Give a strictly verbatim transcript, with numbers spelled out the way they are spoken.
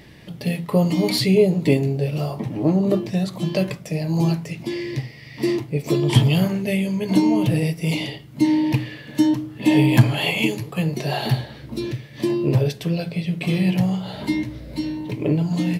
Te conocí, entiéndelo, no te das cuenta que te amo a ti. Y fueron soñando y yo me enamoré de ti. Y ya me di cuenta, no eres tú la que yo quiero. Yo me enamoré de